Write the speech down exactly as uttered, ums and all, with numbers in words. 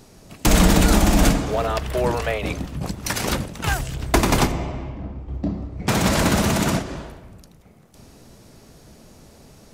One op four remaining.